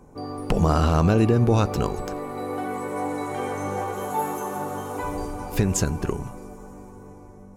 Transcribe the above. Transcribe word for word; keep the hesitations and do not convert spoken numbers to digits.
Pomáháme lidem bohatnout. Fincentrum.